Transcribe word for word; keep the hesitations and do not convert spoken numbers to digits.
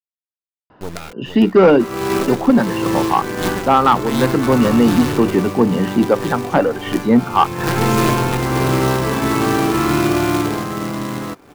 是一个有困难的时候哈。当然了，我们在这么多年内一直都觉得过年是一个非常快乐的时间哈。